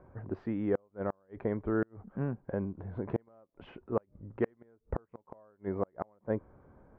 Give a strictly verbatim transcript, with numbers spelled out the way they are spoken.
the C E O of N R A came through mm. and came up, like gave me his personal card, and he's like, I want to thank